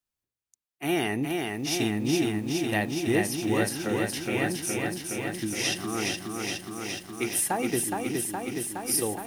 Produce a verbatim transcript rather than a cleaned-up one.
And, and she and, knew and, that and, this and, was her chance to shine. Excited, excited, excited, excited. So